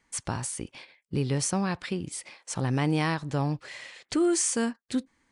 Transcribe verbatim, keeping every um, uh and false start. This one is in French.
se passer, les leçons apprises sur la manière dont tout ça, tout,